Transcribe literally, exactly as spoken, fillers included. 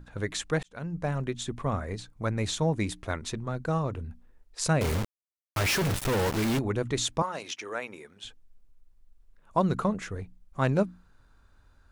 have expressed unbounded surprise when they saw these plants in my garden, saying, "I should have thought that you would have despised geraniums." On the contrary, I love